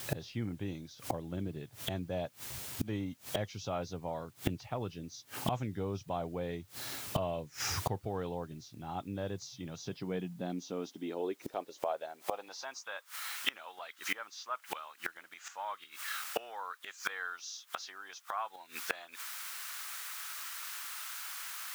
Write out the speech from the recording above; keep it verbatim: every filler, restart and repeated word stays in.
as human beings are limited, and that the exercise of our intelligence often goes by way of corporeal organs, not in that it's, you know, situated them so as to be wholly encompassed by them, but in the sense that, you know, like if you haven't slept well, you're going to be foggy, or if there's a serious problem, then